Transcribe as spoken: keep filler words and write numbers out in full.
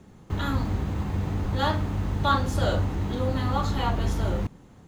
อ้าวแล้วตอนเสิร์ฟรู้ไหมว่าใครเอาไปเสิร์ฟ